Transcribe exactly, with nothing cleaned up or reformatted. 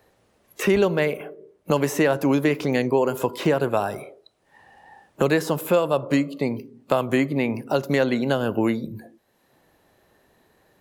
Til og med når vi ser at udviklingen går den forkerte vej. Når det som før var bygning, var en bygning, alt mere ligner en ruin.